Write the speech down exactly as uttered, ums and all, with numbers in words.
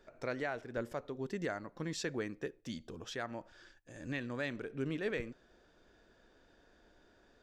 tra gli altri dal Fatto Quotidiano, con il seguente titolo. Siamo eh, nel novembre duemilaventi.